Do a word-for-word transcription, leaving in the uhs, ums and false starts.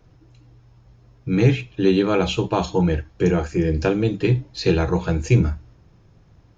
Marge le lleva la sopa a Homer, pero accidentalmente se la arroja encima.